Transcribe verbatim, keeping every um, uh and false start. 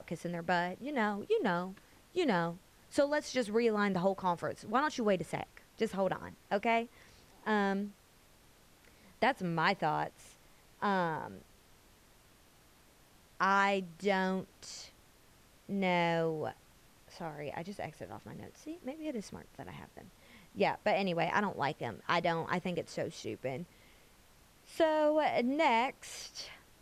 kissing their butt. You know, you know, you know. So let's just realign the whole conference. Why don't you wait a sec? Just hold on, okay? Um, that's my thoughts. Um, I don't know. Sorry, I just exited off my notes. See, maybe it is smart that I have them. Yeah, but anyway, I don't like them. I don't. I think it's so stupid. So, uh, next,